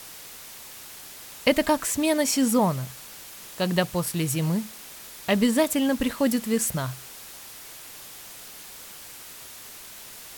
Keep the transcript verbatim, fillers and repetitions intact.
Это как смена сезона, когда после зимы обязательно приходит весна.